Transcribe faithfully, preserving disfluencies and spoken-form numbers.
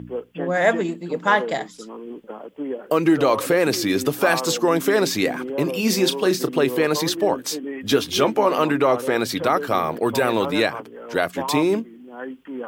wherever you get your podcasts. Underdog Fantasy is the fastest-growing fantasy app and easiest place to play fantasy sports. Just jump on underdog fantasy dot com or download the app. Draft your team,